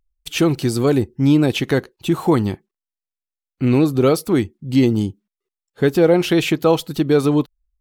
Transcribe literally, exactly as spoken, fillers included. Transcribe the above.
Девчонки звали не иначе как Тихоня. Ну, здравствуй, гений. Хотя раньше я считал, что тебя зовут